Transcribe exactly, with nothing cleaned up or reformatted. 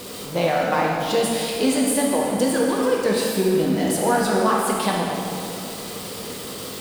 there by just, is it simple? Does it look like there's food in this, or is there lots of chemicals?